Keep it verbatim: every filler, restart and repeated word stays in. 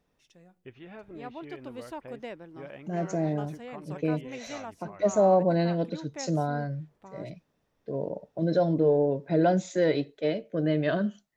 야볼트도 wysoko, debel, no. 맞아요. 이게 밖에서 보내는 것도 좋지만 이제 또 어느 정도 밸런스 있게 보내면